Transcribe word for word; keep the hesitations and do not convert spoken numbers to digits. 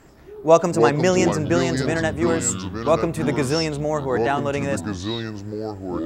Welcome to Welcome my millions to and billions millions of internet viewers. Of internet Welcome viewers. to the gazillions more who are Welcome downloading this.